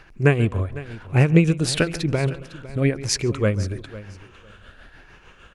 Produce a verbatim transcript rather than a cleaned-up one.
Nay, boy, I have neither the strength to bound, nor yet the skill to aim with it.